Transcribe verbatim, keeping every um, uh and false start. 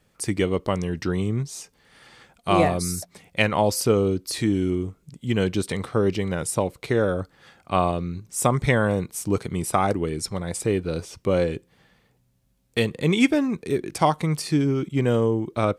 to give up on their dreams. Um, yes. And also to, you know, just encouraging that self-care. Um, some parents look at me sideways when I say this, but, and, and even it, talking to, you know, uh,